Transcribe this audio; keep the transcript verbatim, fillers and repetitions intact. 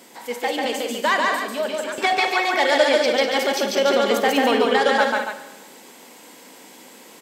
Se está investigando, señores. ¿Ya qué fue el encargado de archivar el caso Chincheros donde estaba involucrado Mamá?